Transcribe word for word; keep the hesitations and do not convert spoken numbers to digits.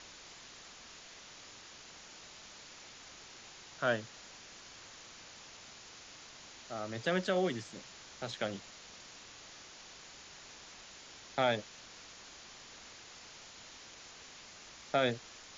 はい。あー、めちゃめちゃ多いですね。確かに。はい。はい。